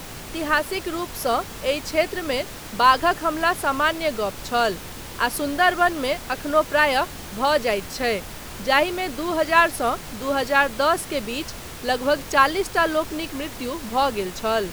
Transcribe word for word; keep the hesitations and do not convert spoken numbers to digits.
ऐतिहासिक रूपसँ एहि क्षेत्रमे बाघक हमला सामान्य गप छल, आ सुन्दरबनमे एखनो प्रायः भऽ जाइत छै, जाहिमे दू हजार सँ दू हजार दस के बीच लगभग चालीसटा लोकनिक मृत्यु भऽ गेल छल।